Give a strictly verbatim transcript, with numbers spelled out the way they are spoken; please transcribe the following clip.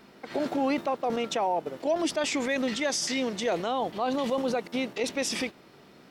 concluir totalmente a obra. Como está chovendo um dia sim, um dia não, nós não vamos aqui especificar